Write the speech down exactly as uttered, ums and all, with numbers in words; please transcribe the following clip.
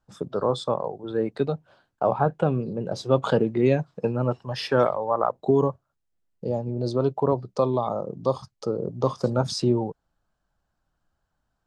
في الدراسة أو زي كده، أو حتى من أسباب خارجية إن أنا أتمشى أو ألعب كورة. يعني بالنسبة لي الكورة بتطلع ضغط الضغط النفسي